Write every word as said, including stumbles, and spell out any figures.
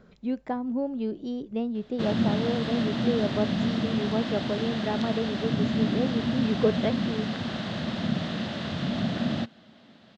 You come home, you eat, then you take your shower, then you play your P U B G, then you watch your Korean drama, then you go to sleep, then you think you got time to